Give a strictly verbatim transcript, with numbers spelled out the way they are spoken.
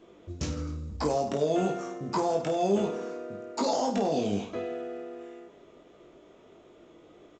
Gobble, gobble, gobble.